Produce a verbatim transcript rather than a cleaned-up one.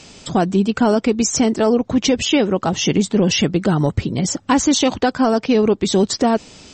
სხვა დიდი ქალაქების ცენტრალურ ქუჩებში ევროკავშირის დროშები გამოფინეს. ასე შეხვდა ქალაქი ევროპის ოცდაათი